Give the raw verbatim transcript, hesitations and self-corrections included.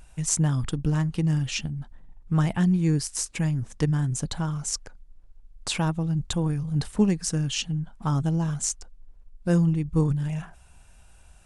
is now to blank inertion. My unused strength demands a task. Travel and toil and full exertion are the last. Only boon I have.